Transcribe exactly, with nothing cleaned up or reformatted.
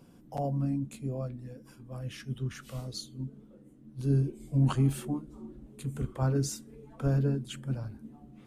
Homem que olha abaixo do espaço de um rifle que prepara-se para disparar.